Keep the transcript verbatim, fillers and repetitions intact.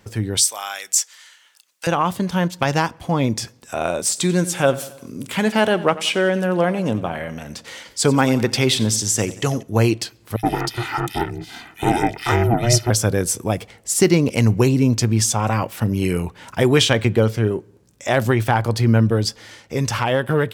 through your slides. But oftentimes by that point, uh, students have kind of had a rupture in their learning environment. So my invitation is to say, don't wait for that to happen. I'm a resource that is like sitting and waiting to be sought out from you. I wish I could go through every faculty member's entire curriculum